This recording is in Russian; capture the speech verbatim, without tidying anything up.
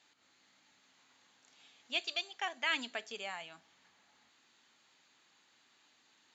я тебя никогда не потеряю